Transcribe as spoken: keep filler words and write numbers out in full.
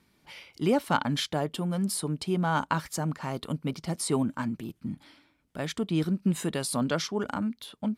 Lehrveranstaltungen zum Thema Achtsamkeit und Meditation anbieten, bei Studierenden für das Sonderschulamt und